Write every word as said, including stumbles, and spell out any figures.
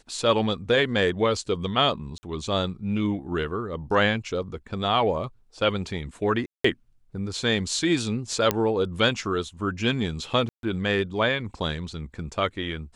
settlement they made west of the mountains was on New River, a branch of the Kanawha, seventeen forty-eight. In the same season, several adventurous Virginians hunted and made land claims in Kentucky and